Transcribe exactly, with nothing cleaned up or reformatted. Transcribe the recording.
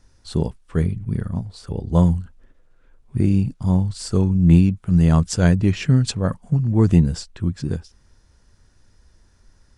so afraid, we are all so alone. We all so need from the outside the assurance of our own worthiness to exist.